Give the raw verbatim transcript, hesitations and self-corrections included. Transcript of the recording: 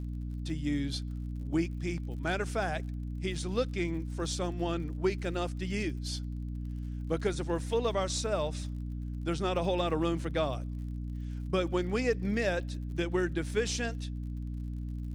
to use weak people. Matter of fact, he's looking for someone weak enough to use. Because if we're full of ourselves, there's not a whole lot of room for God. But when we admit that we're deficient